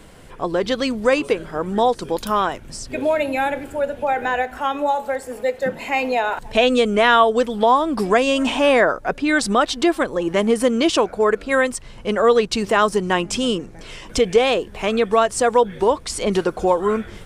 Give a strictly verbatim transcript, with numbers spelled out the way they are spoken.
allegedly raping her multiple times. Good morning, Your Honor. Before the court matter, Commonwealth versus Victor Pena. Pena, now with long graying hair, appears much differently than his initial court appearance in early two thousand nineteen. Today, Pena brought several books into the courtroom